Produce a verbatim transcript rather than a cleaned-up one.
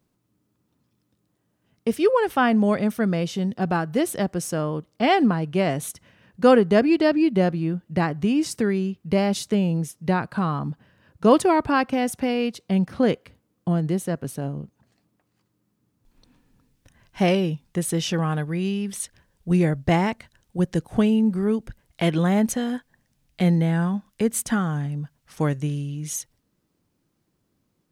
If you want to find more information about this episode and my guest, go to w w w dot these three dash things dot com. Go to our podcast page and click on this episode. Hey, this is Sharona Reeves. We are back with the Queen Group Atlanta, and now it's time for these